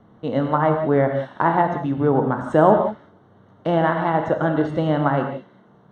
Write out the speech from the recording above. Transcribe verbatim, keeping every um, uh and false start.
in life where I had to be real with myself, and I had to understand, like,